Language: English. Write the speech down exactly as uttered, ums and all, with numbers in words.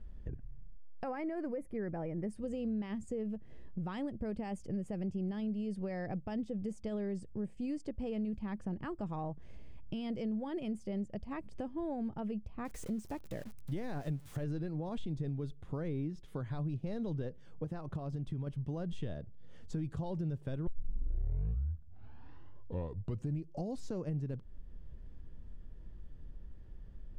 Oh, I know the Whiskey Rebellion. This was a massive, violent protest in the seventeen nineties where a bunch of distillers refused to pay a new tax on alcohol and in one instance attacked the home of a tax inspector. Yeah, and President Washington was praised for how he handled it without causing too much bloodshed. So he called in the federal... Uh, but then he also ended up...